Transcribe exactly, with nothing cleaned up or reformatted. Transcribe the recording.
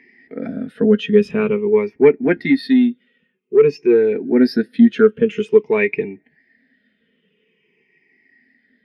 uh, for what you guys had of it was. What what do you see? What is the what does the future of Pinterest look like? And